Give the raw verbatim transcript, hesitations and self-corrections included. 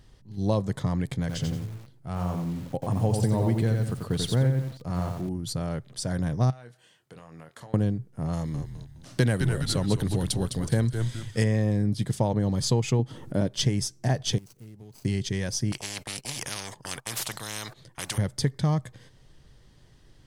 love the Comedy Connection. Um, I'm hosting all weekend for Chris Red, uh, who's uh, Saturday Night Live, been on uh, Conan, um, been everywhere. So I'm looking forward to working with him. And you can follow me on my social, uh, Chase at Chase Abel, C H A S E A B E L on Instagram. I do have TikTok.